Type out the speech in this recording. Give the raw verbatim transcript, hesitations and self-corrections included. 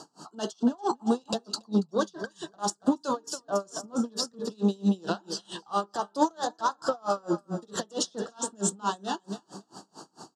начнем мы этот клубочек распутывать с Нобелевской премией мира, которая, как переходящее красное знамя,